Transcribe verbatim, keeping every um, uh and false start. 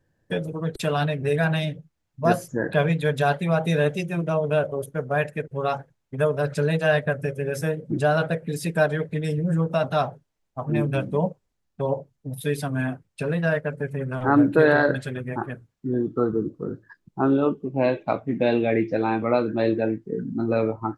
फिर तो कोई चलाने देगा नहीं। बस अच्छा। कभी जो जाति वाती रहती थी उधर उधर, तो उस पर बैठ के थोड़ा इधर उधर चले जाया करते थे, जैसे ज्यादातर कृषि कार्यों के लिए यूज होता था अपने उधर, हम्म। तो तो उसी समय चले जाया करते थे इधर उधर, हम तो खेत वेत यार, में चले गए हाँ, खेत। बिल्कुल बिल्कुल। हम लोग तो खैर काफी बैलगाड़ी चलाए, बड़ा बैलगाड़ी से मतलब हाँ